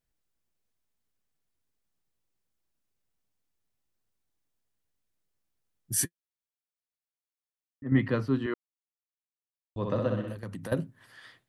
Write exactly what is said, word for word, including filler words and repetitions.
Sí, en mi caso yo, Bogotá, también la capital.